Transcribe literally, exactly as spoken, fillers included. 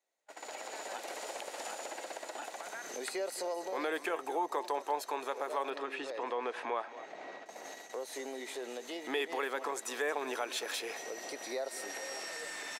On a le cœur gros quand on pense qu'on ne va pas voir notre fils pendant neuf mois. Mais pour les vacances d'hiver, on ira le chercher.